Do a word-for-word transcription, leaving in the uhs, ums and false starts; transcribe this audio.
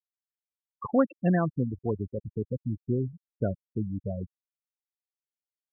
Quick announcement before this episode. Got some good stuff for you guys.